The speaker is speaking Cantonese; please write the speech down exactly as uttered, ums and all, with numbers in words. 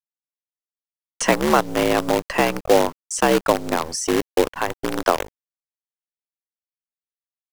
請問你有冇聽過西貢牛屎砵喺邊度？